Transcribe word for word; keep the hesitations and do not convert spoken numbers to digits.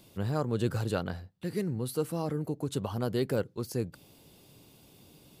ہے اور مجھے گھر جانا ہے، لیکن مصطفیٰ اور ان کو کچھ بہانہ دے کر اس سے